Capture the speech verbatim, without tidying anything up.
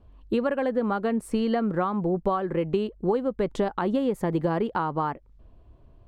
இவர்களது மகன் சீலம் ராம் பூபால் ரெட்டி ஓய்வு பெற்ற ஐ ஏ எஸ் அதிகாரி ஆவார்.